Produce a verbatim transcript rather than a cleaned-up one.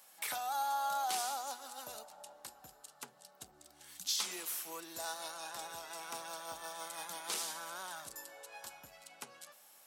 cup, cheerful life.